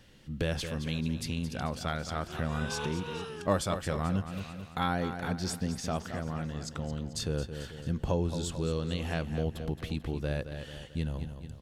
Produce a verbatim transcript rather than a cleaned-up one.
best remaining teams outside of South Carolina State or South Carolina. I I just think South Carolina is going to impose this will, and they have multiple people that, you know,